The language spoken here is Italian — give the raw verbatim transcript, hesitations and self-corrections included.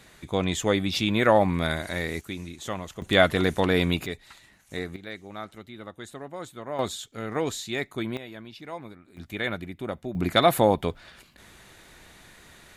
con i suoi vicini rom e eh, quindi sono scoppiate le polemiche. Eh, vi leggo un altro titolo a questo proposito. Ros, eh, Rossi, ecco i miei amici rom, il Tirreno addirittura pubblica la foto.